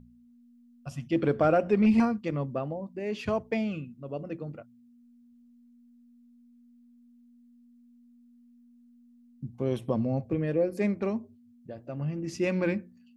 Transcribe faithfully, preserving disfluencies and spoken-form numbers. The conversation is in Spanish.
Así que prepárate, mija, que nos vamos de shopping, nos vamos de compra. Pues vamos primero al centro, ya estamos en diciembre,